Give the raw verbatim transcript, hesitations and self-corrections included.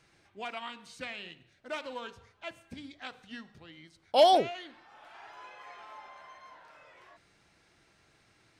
what I'm saying. In other words, S T F U, please. Oh. Okay?